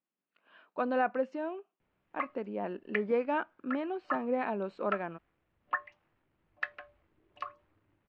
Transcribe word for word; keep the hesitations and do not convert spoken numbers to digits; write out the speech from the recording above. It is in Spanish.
Cuando la presión arterial le llega menos sangre a los órganos,